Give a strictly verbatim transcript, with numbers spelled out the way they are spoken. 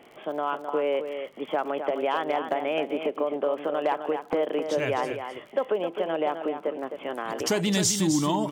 sono acque diciamo italiane, albanesi, secondo sono le acque territoriali. Certo. Dopo iniziano le acque internazionali. Cioè di nessuno?